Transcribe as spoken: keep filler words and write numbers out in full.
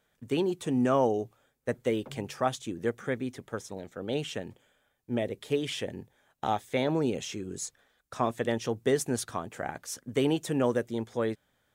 they need to know that they can trust you. They're privy to personal information, medication, uh, family issues, confidential business contracts. They need to know that the employee